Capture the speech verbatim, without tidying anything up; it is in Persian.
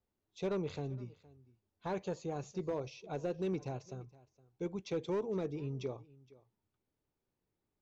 چرا میخندی؟ هر کسی هستی باش، ازت نمیترسم. بگو چطور اومدی اینجا؟